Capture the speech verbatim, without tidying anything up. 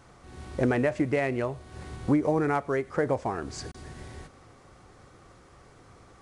and my nephew Daniel, we own and operate Craigle Farms.